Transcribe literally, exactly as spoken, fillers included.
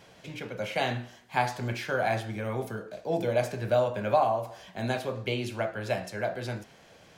relationship with Hashem has to mature as we get over older. It has to develop and evolve, and that's what Beis represents. It represents